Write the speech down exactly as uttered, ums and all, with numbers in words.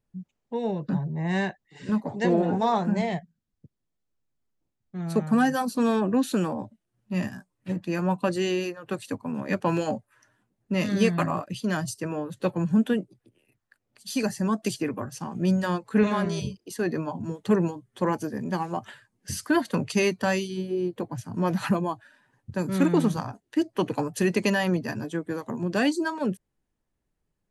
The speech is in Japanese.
そうだね。なんかでもこう、うん、まあね、うそう、このん、間のそのロスのね、えっと山火事の時とかも、やっぱもううね、家かん、ら避難しても、だからもう本当に火が迫ってきてるからさ、みんなう車ん、に急いで、まあもう取るも取らずで、だからまあ少なくとも携帯とかさ、まあだからまあ、だからうそれこそん。さ、ペットとかも連れてけないみたいな状況だから、もう大事なもん